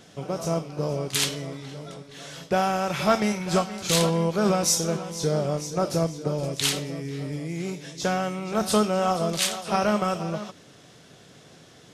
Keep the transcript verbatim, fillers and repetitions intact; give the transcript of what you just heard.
نوبتم دادی در همین جا شوق وصل جنتم دادی جنت الاعلی حرم الله